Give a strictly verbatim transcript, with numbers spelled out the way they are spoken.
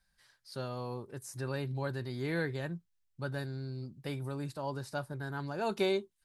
So it's delayed more than a year again. But then they released all this stuff, and then I'm like, okay.